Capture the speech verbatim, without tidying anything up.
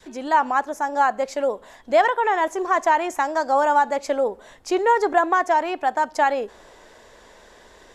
జిల్లా మాతృ సంఘ అధ్యక్షులు దేవరకొండ నరసింహాచారి, సంఘ గౌరవాధ్యక్షులు చిన్నోజు బ్రహ్మచారి, ప్రతాప్చారి